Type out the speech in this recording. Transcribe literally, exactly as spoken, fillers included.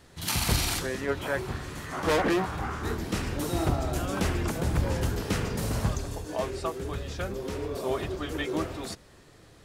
Radio check. Copy. On south position, so it will be good to